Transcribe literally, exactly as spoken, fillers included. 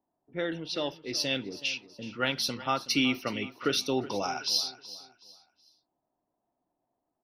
prepared himself a sandwich, and drank some hot tea from a crystal glass.